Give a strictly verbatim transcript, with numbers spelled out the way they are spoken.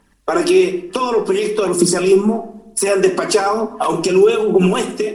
para que todos los proyectos del oficialismo sean despachados, aunque luego, como este,